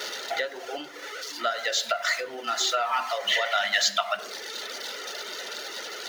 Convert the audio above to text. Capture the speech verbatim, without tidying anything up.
ajaluhum la yastakhiruna sa'atan wa la yastaqdimun.